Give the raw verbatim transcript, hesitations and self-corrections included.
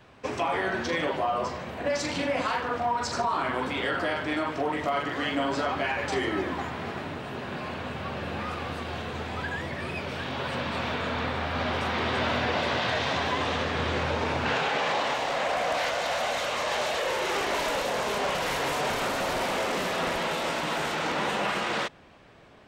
Fired potato bottles and execute a high-performance climb with the aircraft in a forty-five degree nose-up attitude.